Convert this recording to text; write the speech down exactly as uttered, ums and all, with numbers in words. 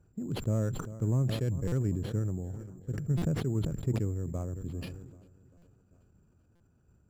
It was dark, the long shed barely discernible, but the professor was particular about our position.